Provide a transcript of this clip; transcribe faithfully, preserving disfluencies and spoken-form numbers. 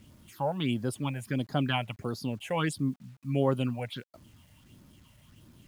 for me, this one is gonna come down to personal choice m more than which